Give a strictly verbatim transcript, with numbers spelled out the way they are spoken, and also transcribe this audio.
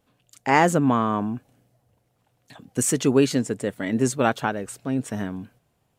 as a mom, the situations are different. And this is what I try to explain to him.